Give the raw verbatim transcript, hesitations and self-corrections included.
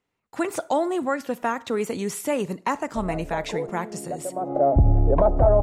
Quince only works with factories that use safe and ethical manufacturing practices.